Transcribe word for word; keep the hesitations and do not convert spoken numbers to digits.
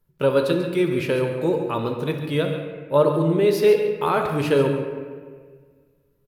प्रवचन के विषयों को आमंत्रित किया और उनमें से आठ विषयों